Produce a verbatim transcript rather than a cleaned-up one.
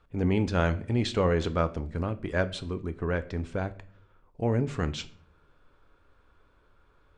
In the meantime, any stories about them cannot be absolutely correct in fact or inference.